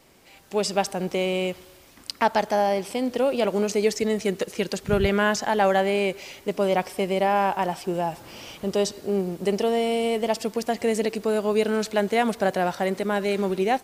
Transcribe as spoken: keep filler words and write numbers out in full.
pues bastante apartada del centro y algunos de ellos tienen ciertos problemas a la hora de, de poder acceder a, a la ciudad. Entonces, dentro de, de las propuestas que desde el equipo de gobierno nos planteamos para trabajar en tema de movilidad,